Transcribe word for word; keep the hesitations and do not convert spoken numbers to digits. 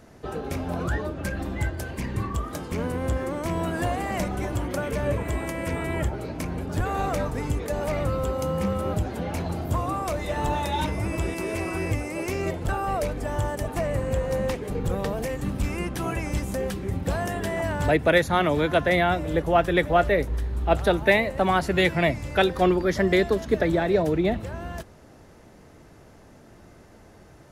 भाई परेशान हो गए, कहते हैं यहाँ लिखवाते लिखवाते अब चलते हैं तमाशे देखने। कल कॉन्वोकेशन डे तो उसकी तैयारियां हो रही हैं।